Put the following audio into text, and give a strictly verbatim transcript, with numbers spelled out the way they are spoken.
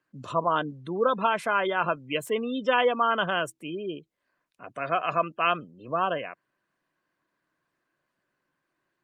भवान् दूरभाषायाः व्यसनी जायमानः अस्ति, अतः अहं तां निवारयामि।